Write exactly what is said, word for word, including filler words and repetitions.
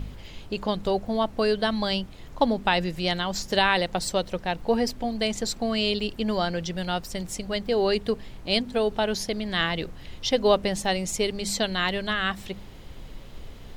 E contou com o apoio da mãe. Como o pai vivia na Austrália, passou a trocar correspondências com ele e no ano de mil novecentos e cinquenta e oito entrou para o seminário. Chegou a pensar em ser missionário na África.